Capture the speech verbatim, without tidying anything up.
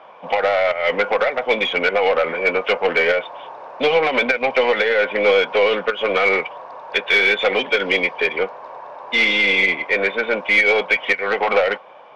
para mejorar las condiciones laborales de nuestros colegas, no solamente de nuestros colegas, sino de todo el personal este, de salud del Ministerio. Y en ese sentido te quiero recordar